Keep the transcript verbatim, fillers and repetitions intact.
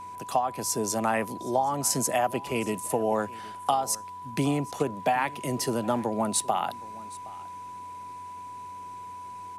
the caucuses, and I've long since advocated for us being put back into the number one spot.